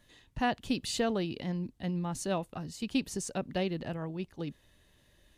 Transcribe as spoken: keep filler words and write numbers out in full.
Pat keeps Shelley and, and myself, uh, she keeps us updated at our weekly